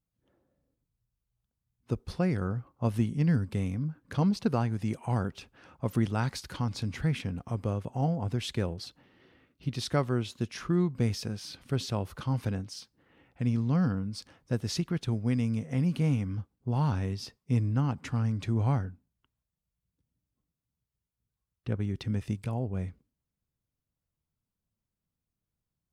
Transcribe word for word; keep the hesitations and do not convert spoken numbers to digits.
The player of the inner game comes to value the art of relaxed concentration above all other skills. He discovers the true basis for self-confidence, and he learns that the secret to winning any game lies in not trying too hard. W. Timothy Galway.